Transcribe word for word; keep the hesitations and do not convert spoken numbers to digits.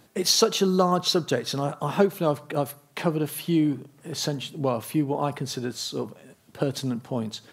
It's such a large subject, and I, I hopefully I've, I've covered a few essential, well, a few what I consider sort of pertinent points.